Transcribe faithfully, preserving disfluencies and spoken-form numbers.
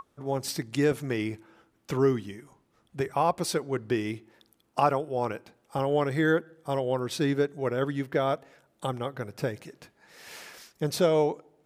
wants to give me through you. The opposite would be, I don't want it. I don't want to hear it. I don't want to receive it. Whatever you've got, I'm not going to take it. And so